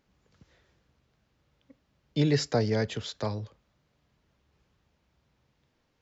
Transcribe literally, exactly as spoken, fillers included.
Или стоять устал.